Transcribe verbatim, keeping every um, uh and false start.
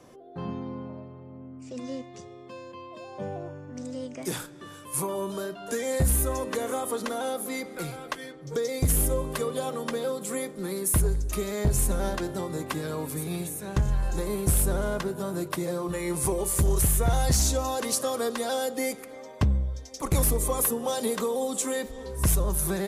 Felipe, me liga. Yeah. Vou meter só garrafas na V I P. Bem, só que olhar no meu drip. Nem sequer sabe de onde é que eu vim. Nem sabe de onde é que eu nem vou forçar. Choro, estão na minha dick. Porque eu só faço money go trip. Só vem